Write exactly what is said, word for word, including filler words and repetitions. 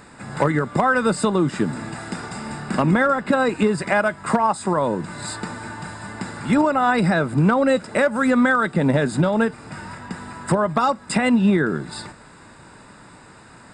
or you're part of the solution. America is at a crossroads. You and I have known it, every American has known it, for about ten years.